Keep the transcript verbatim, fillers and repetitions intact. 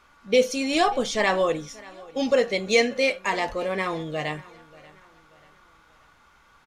decidió apoyar a Boris, un pretendiente a la corona húngara.